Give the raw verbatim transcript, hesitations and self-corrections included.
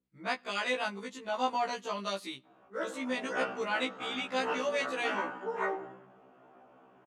ਮੈਂ ਕਾਲੇ ਰੰਗ ਵਿੱਚ ਨਵਾਂ ਮਾਡਲ ਚਾਹੁੰਦਾ ਸੀ। ਤੁਸੀਂ ਮੈਨੂੰ ਇਹ ਪੁਰਾਣੀ ਪੀਲੀ ਕਾਰ ਕਿਉਂ ਵੇਚ ਰਹੇ ਹੋ?